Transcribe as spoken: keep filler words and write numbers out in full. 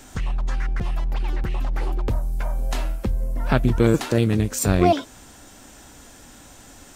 Happy birthday, Minixay. Wait.